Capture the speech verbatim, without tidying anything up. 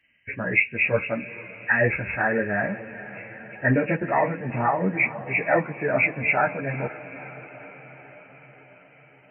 Maar is het een soort van eigen veilerij. En dat heb ik altijd onthouden. Dus, dus elke keer als ik een zaak wil nemen op